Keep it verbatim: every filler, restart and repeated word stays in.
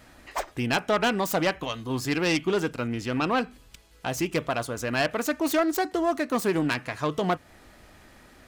Tina Turner no sabía conducir vehículos de transmisión manual, así que para su escena de persecución se tuvo que construir una caja automática